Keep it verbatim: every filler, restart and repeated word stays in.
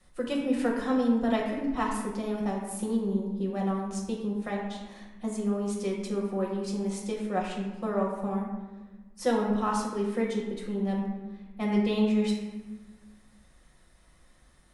"Forgive me for coming, but I couldn't pass the day without seeing you," he went on, speaking French, as he always did, to avoid using the stiff Russian plural form, so impossibly frigid between them, and the dangers